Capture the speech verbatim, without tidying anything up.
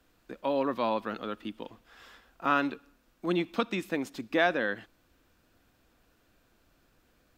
They all revolve around other people. And when you put these things together,